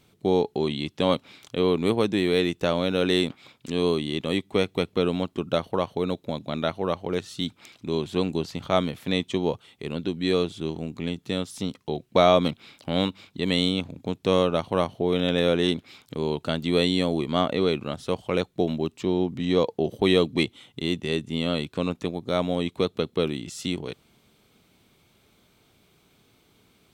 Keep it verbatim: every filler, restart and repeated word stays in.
kwo oyeton yo no we do yo leta won no le yo ye no ikwe kwe lo moto da khura kho no kwa gwanda khura khole si do zongo sin khame fine chubo e no do bio zo hungliten sin okpa me on ye me hunkunto da khura kho ne le le o kanji wa yin we ma e we do so khole pombo chu bio o khoyogbe e de diyan ikono te ko ga mo ikwe kwe lo isi we